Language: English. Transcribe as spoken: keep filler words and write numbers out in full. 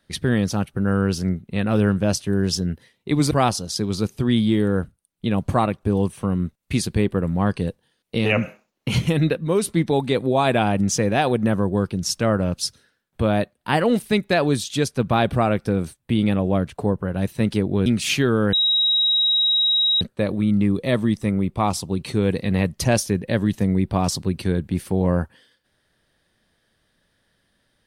experienced entrepreneurs and, and other investors. And it was a process. It was a three-year, you know, product build from piece of paper to market. And, yep. and most people get wide-eyed and say that would never work in startups. But I don't think that was just a byproduct of being in a large corporate. I think it was being sure that we knew everything we possibly could and had tested everything we possibly could before